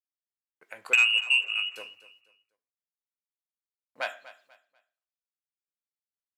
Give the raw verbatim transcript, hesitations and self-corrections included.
Ancora ancora. Beh, beh.